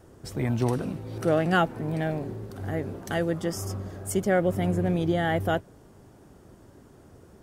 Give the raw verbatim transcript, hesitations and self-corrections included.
In Jordan. Growing up, you know, I, I would just see terrible things in the media. I thought